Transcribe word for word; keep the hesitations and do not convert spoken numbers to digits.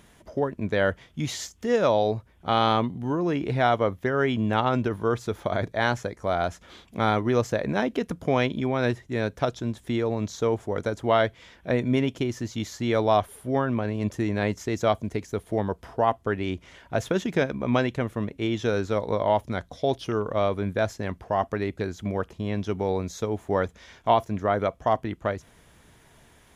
important there, you still um, really have a very non-diversified asset class, uh, real estate. And I get the point. You want to you know, touch and feel and so forth. That's why in many cases you see a lot of foreign money into the United States often takes the form of property, especially money coming from Asia is often a culture of investing in property because it's more tangible and so forth, often drive up property prices.